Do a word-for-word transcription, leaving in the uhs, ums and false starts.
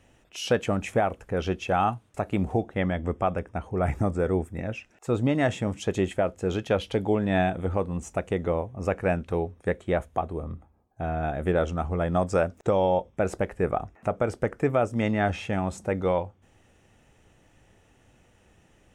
trzecią ćwiartkę życia, z takim hukiem jak wypadek na hulajnodze również, co zmienia się w trzeciej ćwiartce życia, szczególnie wychodząc z takiego zakrętu, w jaki ja wpadłem w wirażu na hulajnodze, to perspektywa. Ta perspektywa zmienia się z tego